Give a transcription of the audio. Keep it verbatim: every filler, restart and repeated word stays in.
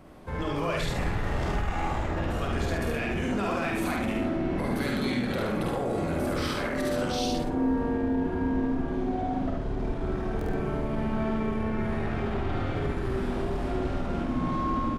Non dovreste. Fantestette ein Lügner oder ein Feigling. Und wenn du ihn mit deinen Drohungen verschreckt hast.